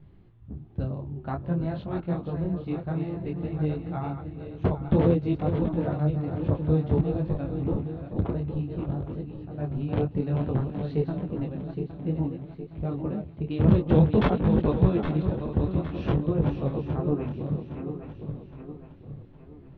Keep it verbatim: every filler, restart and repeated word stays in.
তো কাঠটা নেওয়ার সময় খেয়াল করবেন যেখানে দেখবেন যে শক্ত হয়ে যে পাথরটা রাখা আছে শক্ত হয়ে জমে গেছে কাঠগুলো উপরে ঘি ঘি ভাসছে সাদা ঘি বা তেলের মতো ভাসছে সেখান থেকে নেবেন দেখুন খেয়াল করে ঠিক এইভাবে যত পাথর তত এই জিনিসটা তত সুন্দর এবং তত ভালো রেখে